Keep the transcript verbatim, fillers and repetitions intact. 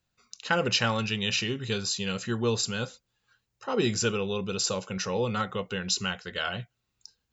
kind of a challenging issue because, you know, if you're Will Smith, probably exhibit a little bit of self-control and not go up there and smack the guy.